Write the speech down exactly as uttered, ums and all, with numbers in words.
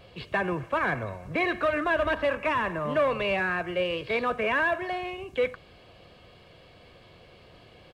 Estanufano. Del colmado más cercano. No me hables. Que no te hable. Que...